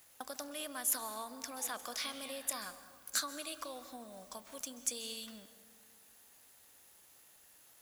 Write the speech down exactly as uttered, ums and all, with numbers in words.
เราก็ต้องรีบมาซ้อมโทรศัพท์ก็แทบไม่ได้จับเขาไม่ได้โกหกเขาพูดจริงๆ